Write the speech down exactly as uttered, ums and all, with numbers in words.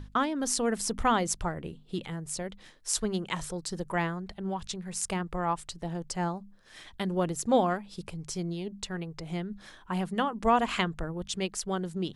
"I am a sort of surprise party," he answered, swinging Ethel to the ground and watching her scamper off to the hotel. "And what is more," he continued, turning to him, "I have not brought a hamper, which makes one of me.